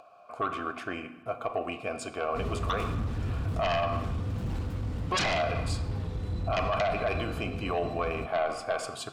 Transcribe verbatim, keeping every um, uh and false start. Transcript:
clergy retreat a couple weekends ago, and it was great. Um, but um, I, I do think the old way has, has some